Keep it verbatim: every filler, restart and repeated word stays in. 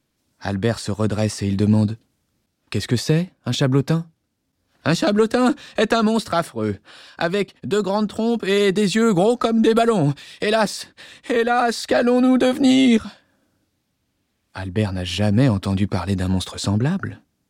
Albert se redresse et il demande « Qu'est-ce que c'est, un chablotin ?» « Un chablotin est un monstre affreux, avec de grandes trompes et des yeux gros comme des ballons. Hélas, hélas, qu'allons-nous devenir ?» Albert n'a jamais entendu parler d'un monstre semblable.